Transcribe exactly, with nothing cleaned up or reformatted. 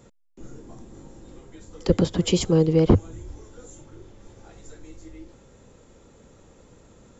ты постучись в мою дверь